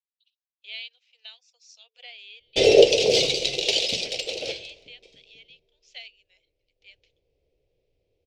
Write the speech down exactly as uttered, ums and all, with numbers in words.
E aí no final só sobra ele e, tenta, e ele consegue, né? Ele tenta